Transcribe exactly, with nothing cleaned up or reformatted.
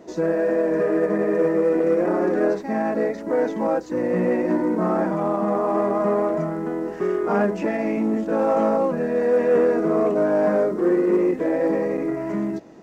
Say, I just can't express what's in my heart. I've changed a little every day.